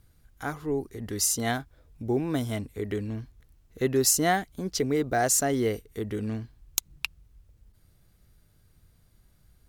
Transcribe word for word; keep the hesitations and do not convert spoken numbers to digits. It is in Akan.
ahorow aduosia bom mmɛhɛn aduonu. Aduosia nkyɛmu ebaasa yɛ aduonu.